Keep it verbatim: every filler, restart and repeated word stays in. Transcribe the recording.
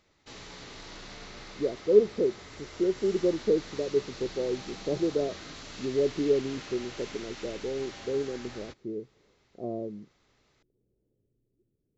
Yeah, go to church. Just feel free to go to church for that mission football. You just tell me that you one p m Eastern or something like that. There ain't, there ain't nothing to watch here. Um,